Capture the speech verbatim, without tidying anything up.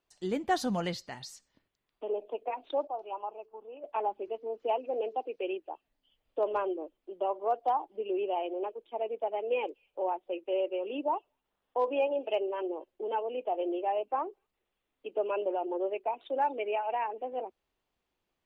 lentas o molestas? En este caso podríamos recurrir al aceite esencial de menta piperita, tomando dos gotas diluidas en una cucharadita de miel o aceite de oliva, o bien impregnando una bolita de miga de pan y tomándolo a modo de cápsula media hora antes de la